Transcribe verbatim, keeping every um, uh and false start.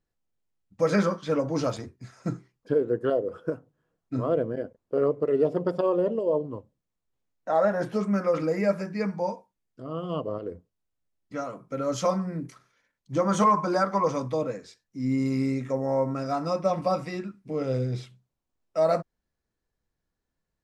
Pues eso, se lo puso así. Sí, de- claro. Madre mía. Pero, pero ¿ya has empezado a leerlo o aún no? A ver, estos me los leí hace tiempo, Ah, vale. claro, pero son... Yo me suelo pelear con los autores y como me ganó tan fácil, pues ahora